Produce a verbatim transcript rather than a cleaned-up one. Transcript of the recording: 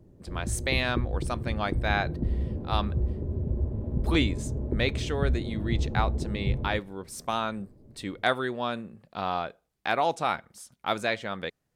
to my spam or something like that, um, please make sure that you reach out to me. I respond to everyone uh, at all times. I was actually on vacation.